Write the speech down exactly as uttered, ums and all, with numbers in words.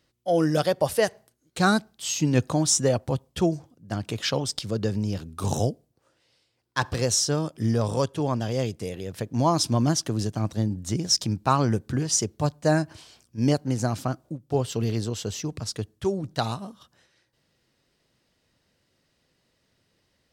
on ne l'aurait pas fait. Quand tu ne considères pas tôt dans quelque chose qui va devenir gros, après ça, le retour en arrière est terrible. Fait que moi, en ce moment, ce que vous êtes en train de dire, ce qui me parle le plus, c'est pas tant mettre mes enfants ou pas sur les réseaux sociaux, parce que tôt ou tard,